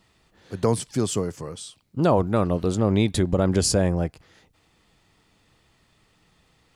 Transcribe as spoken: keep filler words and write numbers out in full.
But don't feel sorry for us. No, no, no. There's no need to. But I'm just saying, like,